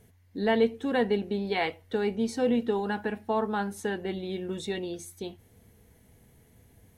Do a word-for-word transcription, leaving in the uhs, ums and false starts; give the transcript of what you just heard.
La lettura del biglietto è di solito una performance degli illusionisti.